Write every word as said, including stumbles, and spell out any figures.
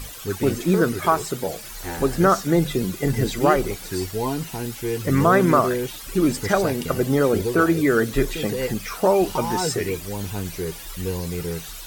was even possible was not mentioned in his writings. In my mind, he was telling of a nearly thirty-year Egyptian control of the city. one hundred millimeters